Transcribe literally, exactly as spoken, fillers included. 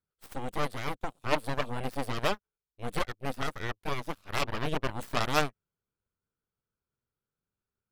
سوچا جائے تو ہر جگہ ہونے سے زیادہ مجھے اپنے ساتھ آپ کے ایسے خراب رویے پر غصہ آ رہا ہے.